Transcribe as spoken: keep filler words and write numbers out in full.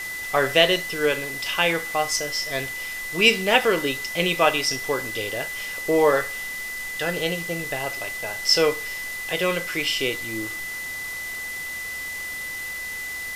are vetted through an entire process, and we've never leaked anybody's important data or done anything bad like that. So I don't appreciate you